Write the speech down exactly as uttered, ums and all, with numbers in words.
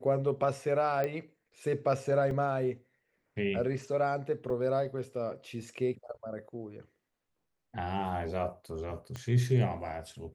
quando passerai, se passerai mai sì. al ristorante, proverai questa cheesecake alla maracuja. Ah, esatto, esatto. Sì, sì, no, beh,